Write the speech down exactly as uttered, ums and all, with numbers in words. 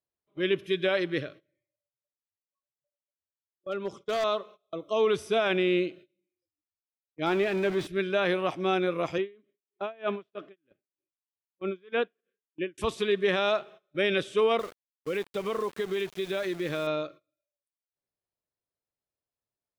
بالابتداء بها. والمختار القول الثاني، يعني أن بسم الله الرحمن الرحيم آية مستقلة أنزلت للفصل بها بين السور وللتبرك بالابتداء بها.